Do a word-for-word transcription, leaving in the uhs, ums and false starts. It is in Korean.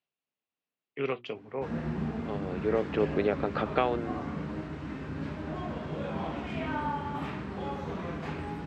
유럽 쪽으로? 어 유럽 쪽은 약간 가까운